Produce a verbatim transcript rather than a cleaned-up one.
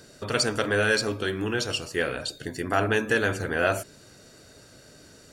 otras enfermedades autoinmunes asociadas, principalmente la enfermedad